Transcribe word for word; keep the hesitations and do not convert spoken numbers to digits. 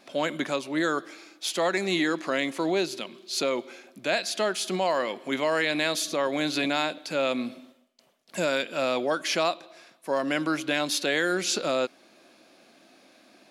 point because we are starting the year praying for wisdom. So that starts tomorrow. We've already announced our Wednesday night um, uh, uh, workshop for our members downstairs. Uh,